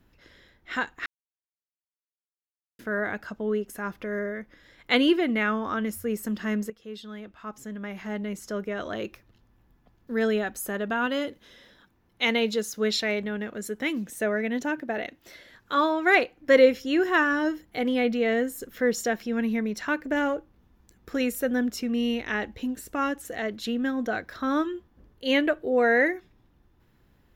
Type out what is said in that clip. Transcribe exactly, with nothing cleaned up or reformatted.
ha- for a couple weeks after. And even now, honestly, sometimes occasionally it pops into my head and I still get like really upset about it. And I just wish I had known it was a thing. So we're going to talk about it. All right. But if you have any ideas for stuff you want to hear me talk about, please send them to me at pinkspots at gmail dot com and or